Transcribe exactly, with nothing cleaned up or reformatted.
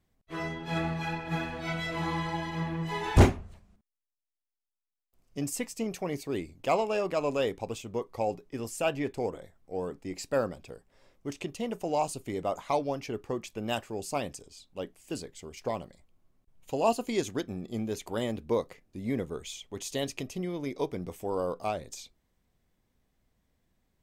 In sixteen twenty-three, Galileo Galilei published a book called Il Saggiatore, or The Experimenter, which contained a philosophy about how one should approach the natural sciences, like physics or astronomy. Philosophy is written in this grand book, the universe, which stands continually open before our eyes.